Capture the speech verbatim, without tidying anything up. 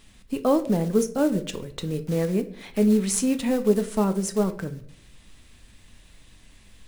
The old man was overjoyed to meet Marian, and he received her with a father's welcome.